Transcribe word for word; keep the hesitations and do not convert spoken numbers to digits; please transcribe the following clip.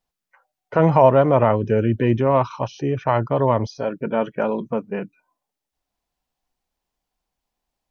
Cynghorem yr awdur i beidio â cholli rhagor o amser gyda'r gelfyddyd.